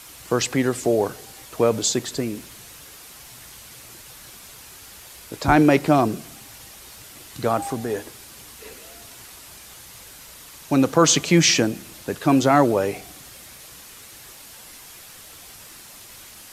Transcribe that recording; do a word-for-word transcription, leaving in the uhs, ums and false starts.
First Peter four, twelve to sixteen. The time may come, God forbid, when the persecution that comes our way